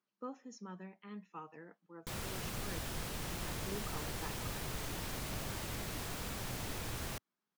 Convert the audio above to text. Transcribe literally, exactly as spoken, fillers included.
Both his mother and father were of Polish origin and had blue-collar backgrounds.